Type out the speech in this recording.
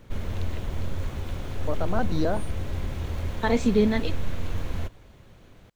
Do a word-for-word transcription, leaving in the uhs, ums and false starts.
Kota Madia. Karesidenan itu.